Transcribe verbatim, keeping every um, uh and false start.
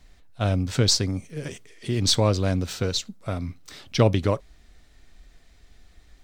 Um, the first thing in Swaziland, the first um, job he got